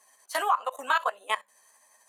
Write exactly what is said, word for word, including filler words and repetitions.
ฉันหวังกับคุณมากกว่านี้อะ